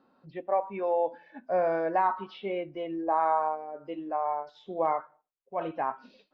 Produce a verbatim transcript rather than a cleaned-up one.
raggiunge proprio eh, l'apice della, della sua qualità.